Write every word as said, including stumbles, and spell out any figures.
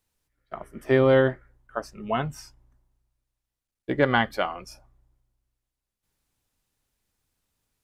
Jonathan Taylor, Carson Wentz. They get Mac Jones.